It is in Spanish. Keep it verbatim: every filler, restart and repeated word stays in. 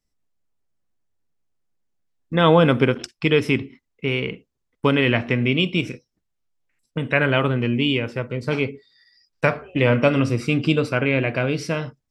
No, bueno, pero quiero decir, eh, ponerle las tendinitis están a la orden del día. O sea, pensá que estás levantando, no sé, cien kilos arriba de la cabeza.